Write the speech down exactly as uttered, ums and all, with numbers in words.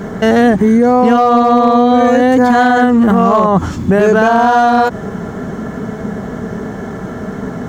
یار تنها ببر